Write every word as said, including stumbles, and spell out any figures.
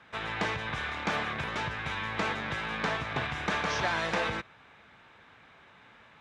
Shining.